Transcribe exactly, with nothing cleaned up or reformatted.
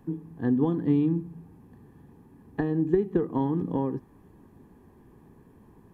and one aim, and later on, or